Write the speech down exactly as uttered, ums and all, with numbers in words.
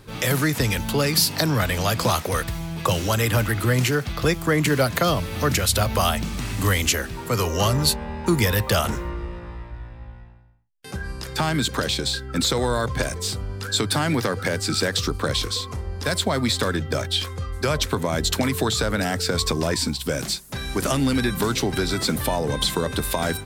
Everything in place and running like clockwork. Call one eight hundred Grainger, click Grainger dot com, or just stop by. Grainger, for the ones who get it done. Time is precious, and so are our pets. So time with our pets is extra precious. That's why we started Dutch. Dutch provides twenty-four seven access to licensed vets with unlimited virtual visits and follow-ups for up to five